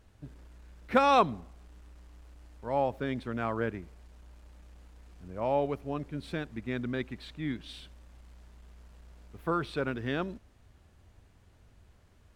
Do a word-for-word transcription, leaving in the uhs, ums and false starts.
Come, for all things are now ready. And they all with one consent began to make excuse. The first said unto him,